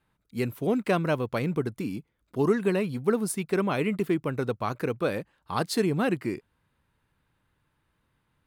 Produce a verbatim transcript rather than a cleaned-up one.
என் phone கேமராவ பயன்படுத்தி பொருள்கள இவ்வளவு சீக்கிரம் ஐடென்டிஃபை பண்றத பாக்கறப்ப ஆச்சரியமா இருக்கு.